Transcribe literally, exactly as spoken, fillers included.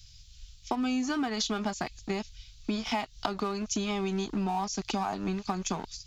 From a user management perspective, we had a growing team and we need more secure admin controls.